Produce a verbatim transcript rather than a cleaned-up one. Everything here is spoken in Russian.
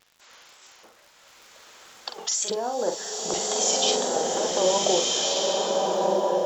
топ сериалы две тысячи двадцатого года